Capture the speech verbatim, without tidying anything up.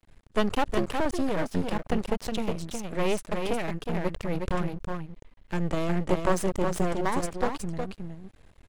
Then Captain Crozier and Captain Fitzjames raised the cairn on Victory Point, and there deposited their last document,